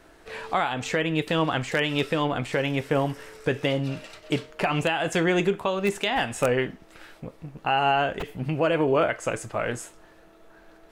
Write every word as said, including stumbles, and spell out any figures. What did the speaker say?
all right, I'm shredding your film, I'm shredding your film, I'm shredding your film, but then it comes out, it's a really good quality scan. So uh, if, whatever works, I suppose.